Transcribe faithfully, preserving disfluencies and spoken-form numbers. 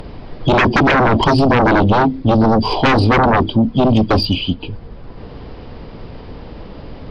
Il est également président délégué du groupe France Vanuatu Îles du Pacifique.